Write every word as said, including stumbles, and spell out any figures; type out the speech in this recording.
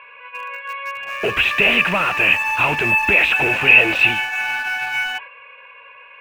Op Sterkwater houdt een persconferentie.